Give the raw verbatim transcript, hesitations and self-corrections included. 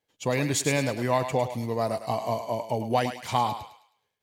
So I understand that we are talking about a, a, a, a white cop